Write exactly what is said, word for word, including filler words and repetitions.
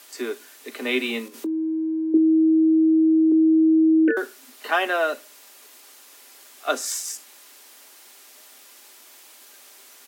to the Canadian. Kind of a